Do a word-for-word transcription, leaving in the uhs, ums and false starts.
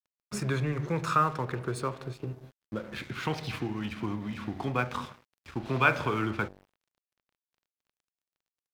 C'est devenu une contrainte en quelque sorte aussi. Bah, je pense qu'il faut, il faut, il faut combattre. Il faut combattre le fait